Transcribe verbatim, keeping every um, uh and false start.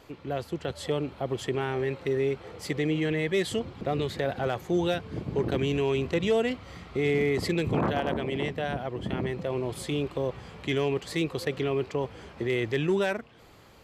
La sustracción aproximadamente de siete millones de pesos, dándose a la fuga por caminos interiores, eh, siendo encontrada la camioneta aproximadamente a unos cinco kilómetros, cinco o seis kilómetros de, del lugar.